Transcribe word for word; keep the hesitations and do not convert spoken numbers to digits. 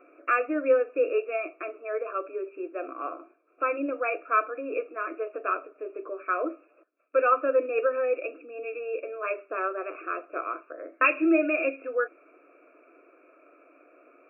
As your real estate agent, I'm here to help you achieve them all. Finding the right property is not just about the physical house, but also the neighborhood and community and lifestyle that it has to offer. My commitment is to work